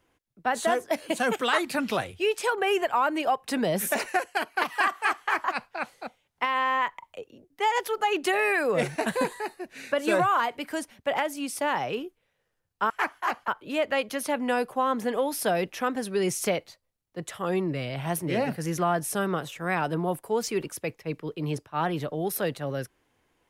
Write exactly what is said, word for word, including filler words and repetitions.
But so, does... so blatantly. You tell me that I'm the optimist. Uh, that's what they do. But so, you're right, because, but as you say, uh, uh, yeah, they just have no qualms. And also, Trump has really set the tone there, hasn't he? Yeah. Because he's lied so much throughout. Then, well, of course, you would expect people in his party to also tell those